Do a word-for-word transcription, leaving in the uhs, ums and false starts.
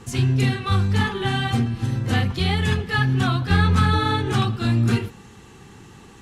Syngjum okkar lög, þær gerum gagn og gaman og göngur.